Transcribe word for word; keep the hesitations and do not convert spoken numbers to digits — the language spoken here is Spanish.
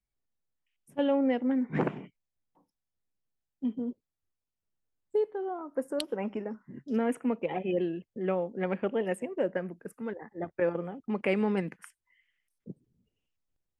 Solo un hermano. Ujú. Sí, todo, pues todo tranquilo. No es como que hay el, lo, la mejor relación, pero tampoco es como la, la peor, ¿no? Como que hay momentos.